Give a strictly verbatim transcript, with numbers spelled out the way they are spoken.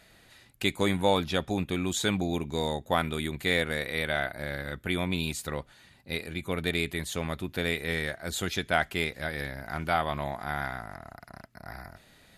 che coinvolge appunto il Lussemburgo quando Juncker era eh, primo ministro. E ricorderete insomma tutte le eh, società che eh, andavano a, a